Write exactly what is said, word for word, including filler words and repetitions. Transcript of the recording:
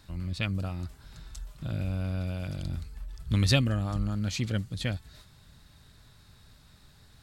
Non mi sembra eh, non mi sembra una, una, una cifra, cioè